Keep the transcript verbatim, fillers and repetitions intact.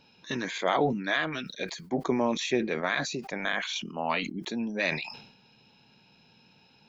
In frou namen it bûkemantsje de woansdeitenachts mei út in wenning.